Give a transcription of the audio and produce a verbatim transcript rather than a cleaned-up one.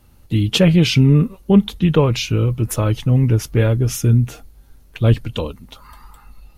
Die tschechischen und die deutsche Bezeichnung des Berges sind gleichbedeutend.